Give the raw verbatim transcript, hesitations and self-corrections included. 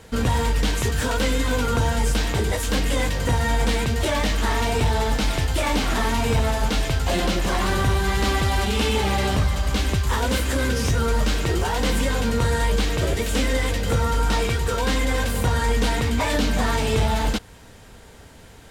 Back, so cover your eyes and let's forget that and get higher, get higher and higher. Out of control, you're out of your mind, but if you let go, are you going to find an empire?